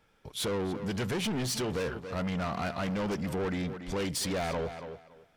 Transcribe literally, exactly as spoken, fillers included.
So the division is still there. I mean, I, I know that you've already played Seattle.